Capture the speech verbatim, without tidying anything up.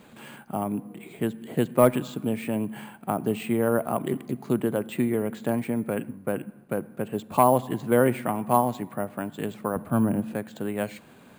Um, his, his budget submission uh, this year um, it included a two-year extension, but but but but his policy, his very strong policy preference is for a permanent fix to the S